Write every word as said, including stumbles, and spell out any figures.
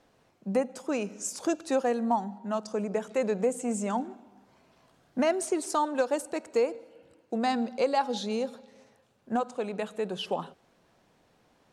détruit structurellement notre liberté de décision, même s'il semble respecter ou même élargir notre liberté de choix.